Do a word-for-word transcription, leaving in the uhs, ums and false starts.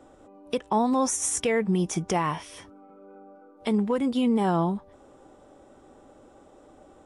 It almost scared me to death. And wouldn't you know,